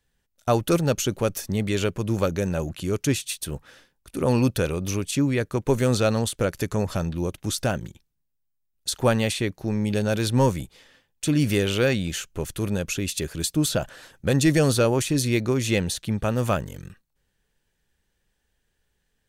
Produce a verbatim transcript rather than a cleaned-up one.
Autor na przykład nie bierze pod uwagę nauki o czyśćcu, którą Luter odrzucił jako powiązaną z praktyką handlu odpustami. Skłania się ku milenaryzmowi, czyli wierze, iż powtórne przyjście Chrystusa będzie wiązało się z Jego ziemskim panowaniem.